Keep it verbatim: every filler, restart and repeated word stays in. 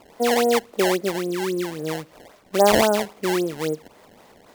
Cette grise, la civet